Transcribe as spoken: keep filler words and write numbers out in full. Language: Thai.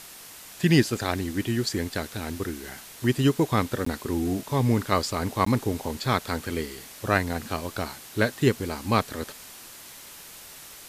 ที่นี่สถานีวิทยุเสียงจากทหารเรือวิทยุเพื่อความตระหนักรู้ข้อมูลข่าวสารความมั่นคงของชาติทางทะเลรายงานข่าวอากาศและเทียบเวลามาตรฐาน